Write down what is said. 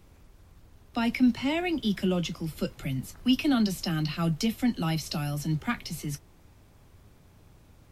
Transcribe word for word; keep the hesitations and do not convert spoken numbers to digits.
By comparing ecological footprints, we can understand how different lifestyles and practices